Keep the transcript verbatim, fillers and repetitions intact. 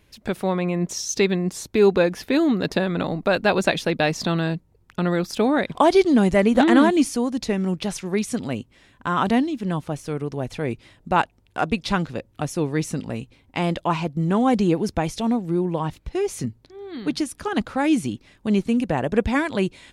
performing in Steven Spielberg's film The Terminal, but that was actually based on a on a real story. I didn't know that either, mm. and I only saw The Terminal just recently. Uh, I don't even know if I saw it all the way through, but a big chunk of it I saw recently, and I had no idea it was based on a real life person. Which is kind of crazy when you think about it. But apparently